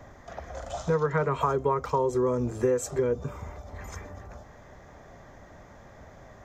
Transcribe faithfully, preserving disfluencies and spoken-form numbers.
Never had a high block hose run this good.